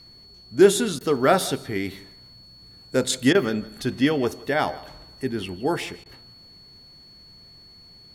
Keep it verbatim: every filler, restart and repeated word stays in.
This is the recipe that's given to deal with doubt. It is worship.